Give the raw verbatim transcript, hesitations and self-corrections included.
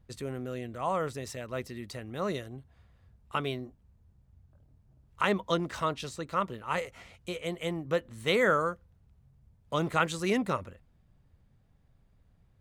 is doing a million dollars and they say, I'd like to do ten million, I mean, I'm unconsciously competent. I and and but they're unconsciously incompetent.